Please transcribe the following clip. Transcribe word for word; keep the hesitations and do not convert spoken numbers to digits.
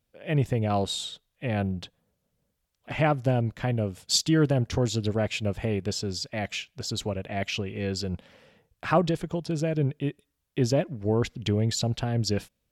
anything else, and have them kind of steer them towards the direction of, hey, this is act- this is what it actually is. And how difficult is that? And it, is that worth doing sometimes if